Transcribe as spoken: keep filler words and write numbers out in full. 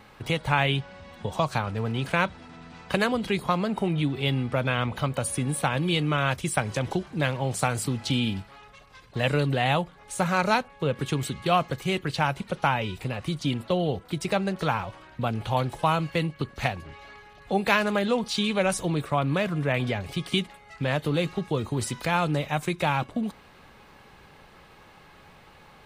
ประเทศไทยหัวข้อข่าวในวันนี้ครับคณะมนตรีความมั่นคง ยู เอ็น ประนามคำตัดสินศาลเมียนมาที่สั่งจำคุกนางองซานซูจีและเริ่มแล้วสหรัฐเปิดประชุมสุดยอดประเทศประชาธิปไตยขณะที่จีนโต้กิจกรรมดังกล่าวบั่นทอนความเป็นปึกแผ่นองค์การอนามัยโลกชี้ไวรัสโอไมครอนไม่รุนแรงอย่างที่คิดแม้ตัวเลขผู้ป่วยโควิด สิบเก้า ในแอฟริกาพุ่ง